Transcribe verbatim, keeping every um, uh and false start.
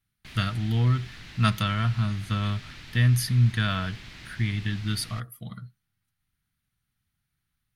that Lord Nataraja, the dancing god, created this art form.